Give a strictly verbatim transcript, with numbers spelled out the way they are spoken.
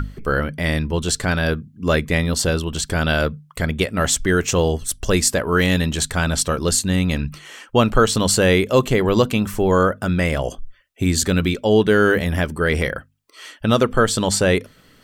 and we'll just kind of, like Daniel says, we'll just kind of kind of get in our spiritual place that we're in and just kind of start listening. And one person will say, okay, we're looking for a male. He's going to be older and have gray hair. Another person will say,